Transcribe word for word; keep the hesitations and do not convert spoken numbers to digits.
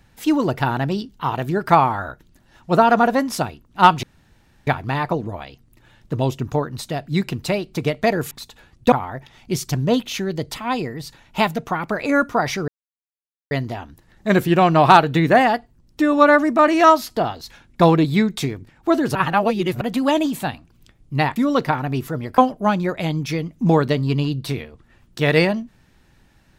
fuel economy out of your car. With Automotive Insight, I'm John McElroy. The most important step you can take to get better fixed car is to make sure the tires have the proper air pressure in them. And if you don't know how to do that, do what everybody else does. Go to YouTube, where there's I know you don't do anything. Now, fuel economy from your don't run your engine more than you need to. Get in,